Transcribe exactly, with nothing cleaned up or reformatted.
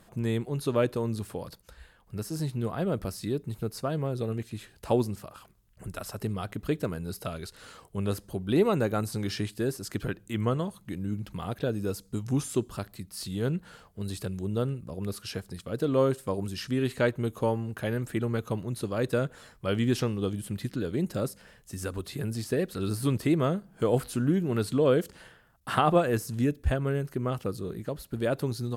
abnehmen und so weiter und so fort. Und das ist nicht nur einmal passiert, nicht nur zweimal, sondern wirklich tausendfach. Und das hat den Markt geprägt am Ende des Tages. Und das Problem an der ganzen Geschichte ist, es gibt halt immer noch genügend Makler, die das bewusst so praktizieren und sich dann wundern, warum das Geschäft nicht weiterläuft, warum sie Schwierigkeiten bekommen, keine Empfehlung mehr kommen und so weiter. Weil, wie wir schon, oder wie du es im Titel erwähnt hast, sie sabotieren sich selbst. Also das ist so ein Thema, hör auf zu lügen und es läuft. Aber es wird permanent gemacht. Also ich glaube, Bewertungen sind noch